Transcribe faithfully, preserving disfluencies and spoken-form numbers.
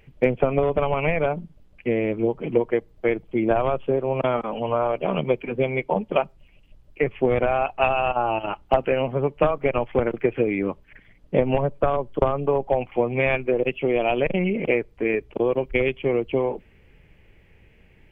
pensando de otra manera, que lo que lo que perfilaba ser una una, una investigación en mi contra, que fuera a, a tener un resultado que no fuera el que se dio. Hemos estado actuando conforme al derecho y a la ley. Este, todo lo que he hecho lo he hecho